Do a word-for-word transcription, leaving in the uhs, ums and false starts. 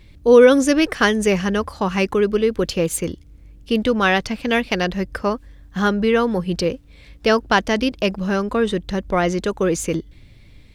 ঔৰংজেবে খান জেহানক সহায় কৰিবলৈ পঠিয়াইছিল, কিন্তু মাৰাঠা সেনাৰ সেনাধ্যক্ষ হাম্বিৰাও মোহিতে তেওঁক পাটাদিত এক ভয়ংকৰ যুদ্ধত পৰাজিত কৰিছিল।